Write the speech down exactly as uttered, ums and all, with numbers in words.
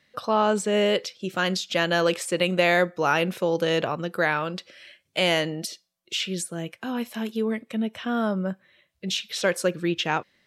closet. He finds Jenna like sitting there blindfolded on the ground, and she's like, oh, I thought you weren't gonna come. And she starts like reach out.